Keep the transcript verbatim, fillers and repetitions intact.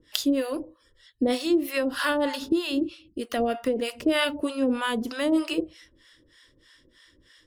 kiu, na hivyo hali hii itawapelekea kunywa maji mengi